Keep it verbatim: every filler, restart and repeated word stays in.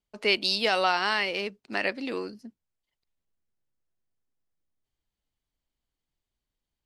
Bateria lá, é maravilhoso.